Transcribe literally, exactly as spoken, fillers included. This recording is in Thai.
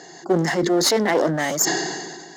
กลุ่มไฮโดรเจนไอออนไนซ์